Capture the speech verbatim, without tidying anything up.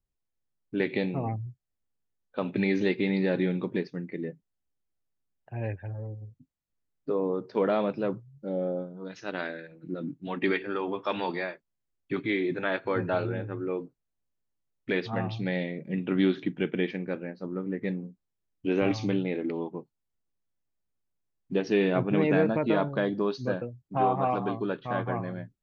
लेकिन हाँ। कंपनीज लेके ही नहीं जा रही उनको प्लेसमेंट के लिए। है, है। तो थोड़ा मतलब अ, वैसा रहा है, मतलब मोटिवेशन लोगों का कम हो गया है, क्योंकि इतना एफर्ट डाल रहे हैं सब वही। लोग प्लेसमेंट्स हाँ। में, इंटरव्यूज की प्रिपरेशन कर रहे हैं सब लोग, लेकिन रिजल्ट्स मिल हाँ, नहीं रहे लोगों को। जैसे आपने उसमें बताया इधर ना कि पता आपका एक दोस्त है बता। हाँ, जो हाँ, मतलब हाँ, बिल्कुल अच्छा हाँ, है हाँ, करने हाँ। में,